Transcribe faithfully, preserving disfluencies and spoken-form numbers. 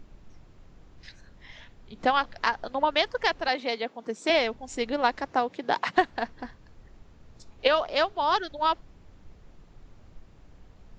Então, a, a, no momento que a tragédia acontecer, eu consigo ir lá catar o que dá. eu, eu moro numa